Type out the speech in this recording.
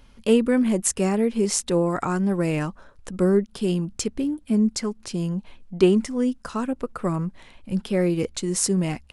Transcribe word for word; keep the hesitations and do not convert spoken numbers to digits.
Abram had scattered his store on the rail. The bird came tipping and tilting, daintily caught up a crumb, and carried it to the sumac.